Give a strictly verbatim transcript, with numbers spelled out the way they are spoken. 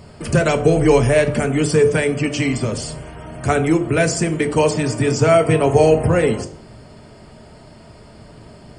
Lifted above your head, can you say thank you, Jesus? Can you bless him because he's deserving of all praise?